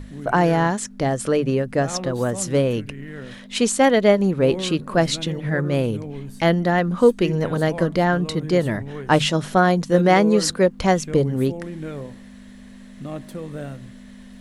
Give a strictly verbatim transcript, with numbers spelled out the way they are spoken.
I asked, as Lady Augusta was vague. She said at any rate she'd question her maid, and I'm hoping that when I go down to dinner, I shall find the manuscript has been re- Not till then.